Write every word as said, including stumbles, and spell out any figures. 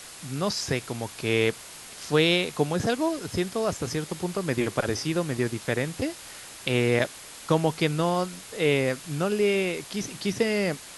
no sé, como que fue, como es algo, siento hasta cierto punto medio parecido, medio diferente, eh, como que no, eh, no le quise, quise